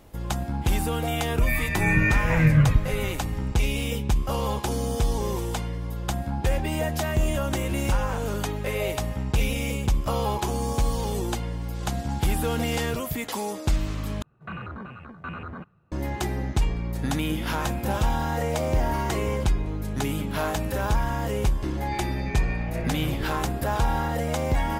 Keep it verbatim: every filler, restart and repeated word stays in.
Hizo ni herufi kuu A, E, O, U. Baby acha hiyo milio A, E, O, U. Hizo ni herufi kuu. Ni hatari, ni hatari, ni hatari.